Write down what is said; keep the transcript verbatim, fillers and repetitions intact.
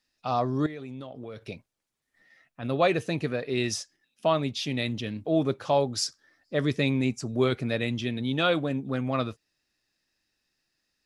are really not working. And the way to think of it is finely tuned engine, all the cogs, everything needs to work in that engine. And you know when when one of the